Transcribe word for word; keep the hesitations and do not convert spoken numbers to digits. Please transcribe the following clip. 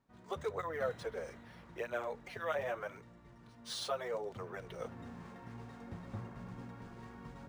Look at where we are today. You know, here I am in sunny old Orinda.